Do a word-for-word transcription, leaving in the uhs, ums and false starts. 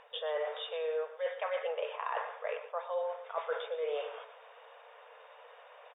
to risk everything they had, right, for hope, opportunity.